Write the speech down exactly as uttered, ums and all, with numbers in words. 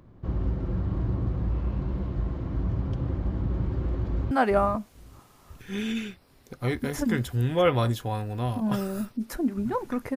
날이야. 아이, 아이스크림 정말 많이 좋아하는구나. 어, 이천육 년 그렇게